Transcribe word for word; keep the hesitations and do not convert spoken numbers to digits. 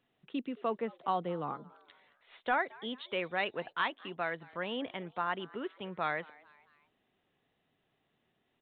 keep you focused all day long. Start each day right with I Q Bar's brain and body boosting bars